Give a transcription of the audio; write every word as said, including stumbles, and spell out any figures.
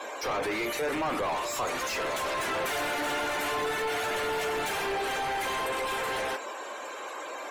جاده کرمان را خواهید شد.